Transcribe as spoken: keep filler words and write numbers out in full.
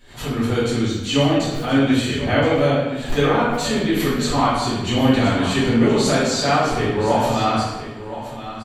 Referred to as joint ownership. However, there are two different types of joint ownership, and real estate salespeople are often asked